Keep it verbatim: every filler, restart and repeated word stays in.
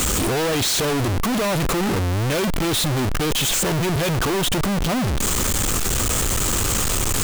Flores sold a good article and no person who purchased from him had cause to complain.